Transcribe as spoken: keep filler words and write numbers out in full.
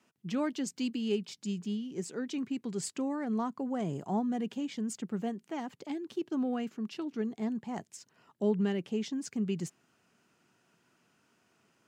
Georgia's D B H D D is urging people to store and lock away all medications to prevent theft and keep them away from children and pets. Old medications can be dis-